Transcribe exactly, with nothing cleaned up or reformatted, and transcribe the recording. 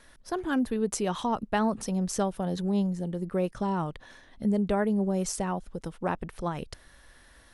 Sometimes we would see a hawk balancing himself on his wings under the gray cloud, and then darting away south with a rapid flight.